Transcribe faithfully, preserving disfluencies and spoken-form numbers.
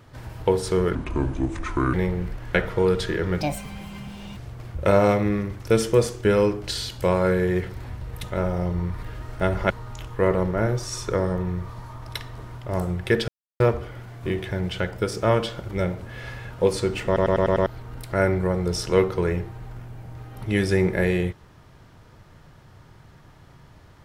Also in terms of training, high quality images. Yes. Um, this was built by um, Radames um, on GitHub. You can check this out and then also try and run this locally using a